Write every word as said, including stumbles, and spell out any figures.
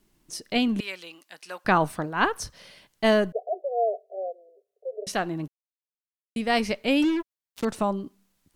één leerling het lokaal verlaat. Uh, de andere um, staan in een... Die wijzen één soort van